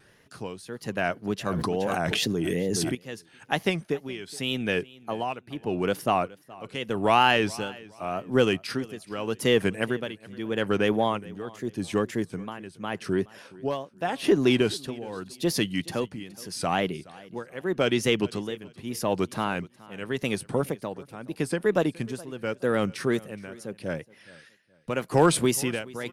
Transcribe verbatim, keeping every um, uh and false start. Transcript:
closer to that, which our goal actually is, because I think that we have seen that a lot of people would have thought, okay, the rise of uh, really truth is relative and everybody can do whatever they want and your truth is your truth and mine is my truth. Well, that should lead us towards just a utopian society where everybody's able to live in peace all the time and everything is perfect all the time because everybody can just live out their own truth and that's okay. But of course, we see that break